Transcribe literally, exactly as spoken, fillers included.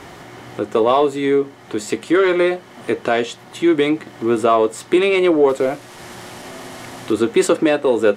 that allows you to securely attach tubing without spilling any water to the piece of metal that